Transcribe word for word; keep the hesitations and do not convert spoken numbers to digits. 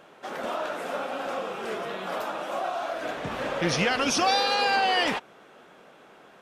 Here's Januzaj!